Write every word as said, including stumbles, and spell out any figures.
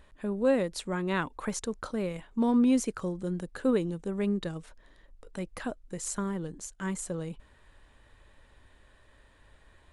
Her words rang out crystal clear, more musical than the cooing of the ringdove, but they cut the silence icily.